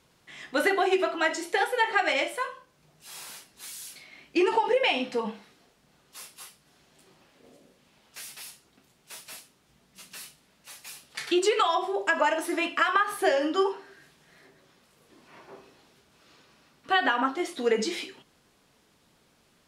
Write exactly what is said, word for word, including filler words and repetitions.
Você borrifa com uma distância da cabeça e no comprimento. E de novo, agora você vem amassando para dar uma textura de fio.